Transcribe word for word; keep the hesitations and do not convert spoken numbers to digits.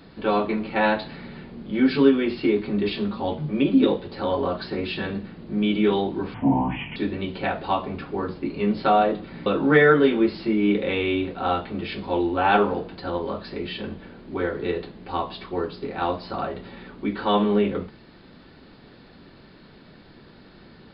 Dog and cat, usually we see a condition called medial patella luxation. Medial refers to the kneecap popping towards the inside, but rarely we see a uh, condition called lateral patella luxation where it pops towards the outside. We commonly